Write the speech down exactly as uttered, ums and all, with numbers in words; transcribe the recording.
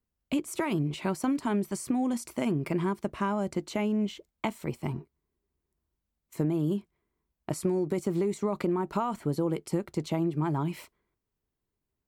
It's strange how sometimes the smallest thing can have the power to change everything. For me, a small bit of loose rock in my path was all it took to change my life.